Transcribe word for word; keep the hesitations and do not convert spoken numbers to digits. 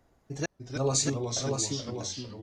de la seva relació.